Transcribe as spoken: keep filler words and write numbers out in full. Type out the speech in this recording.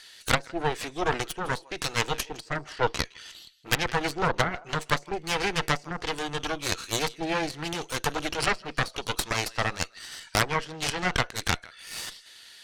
Красивая фигура, лицо воспитанное, в общем, сам в шоке. Мне повезло, да, но в последнее время посматриваю на других. И если я изменю, это будет ужасный поступок с моей стороны. Она же не жена как-никак.